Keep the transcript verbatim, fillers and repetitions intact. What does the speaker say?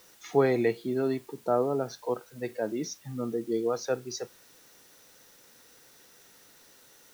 Fue elegido diputado a las Cortes de Cádiz, en donde llegó a ser vicepresidente.